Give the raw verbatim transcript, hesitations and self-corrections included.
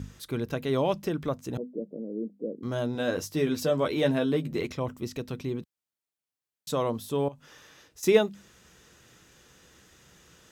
skulle tacka ja till platsen i Hockeyettan eller inte. Men eh, styrelsen var enhällig. Det är klart vi ska ta klivet, sa de. Så sent